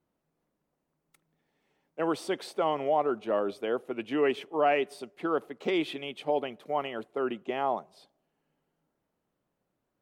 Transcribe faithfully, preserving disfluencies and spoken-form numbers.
There were six stone water jars there for the Jewish rites of purification, each holding twenty or thirty gallons.